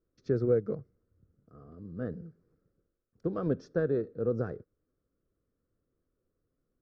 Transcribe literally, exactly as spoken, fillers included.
złego. Amen. Tu mamy cztery rodzaje.